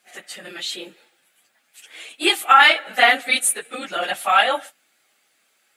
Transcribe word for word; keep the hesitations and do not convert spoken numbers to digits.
to the machine. If I then read the bootloader file,